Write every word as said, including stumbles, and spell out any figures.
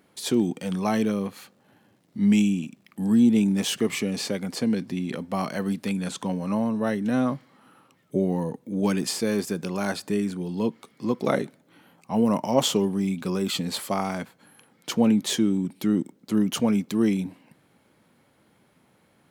too, in light of me reading the scripture in Second Timothy about everything that's going on right now, or what it says that the last days will look look like, I want to also read Galatians five twenty-two through through twenty-three,